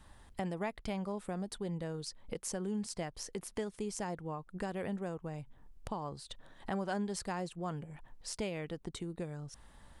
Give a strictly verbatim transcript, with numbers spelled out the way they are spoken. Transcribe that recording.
And the rectangle from its windows, its saloon steps, its filthy sidewalk, gutter and roadway, paused, and with undisguised wonder stared at the two girls.